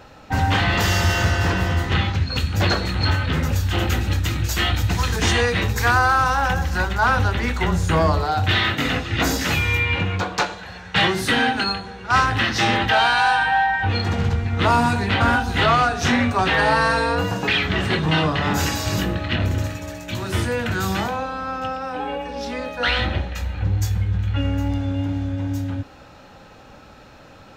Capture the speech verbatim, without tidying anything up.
Quando eu chego em casa, nada me consola. Você não acredita. Lágrimas nos olhos de cortar cebola. Você não acredita.